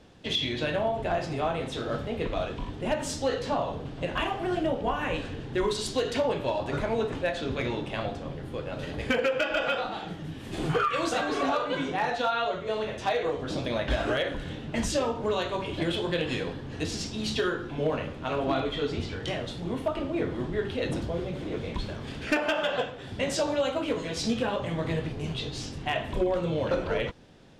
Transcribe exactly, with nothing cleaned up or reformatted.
Issues. I know all the guys in the audience are, are thinking about it. They had the split toe, and I don't really know why there was a split toe involved. It kind of looked, it actually looked like a little camel toe on your foot. Now that I think about it. It was, it was to help you be agile or be on like a tightrope or something like that, right? And so we're like, okay, here's what we're gonna do. This is Easter morning. I don't know why we chose Easter. Again, it was, we were fucking weird. We were weird kids. That's why we make video games now. And so we're like, okay, we're gonna sneak out and we're gonna be ninjas at four in the morning, right?